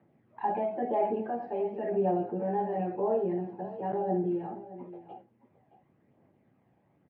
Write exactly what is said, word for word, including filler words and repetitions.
Aquesta tècnica es feia servir a la Corona d'Aragó i en especial a Gandia.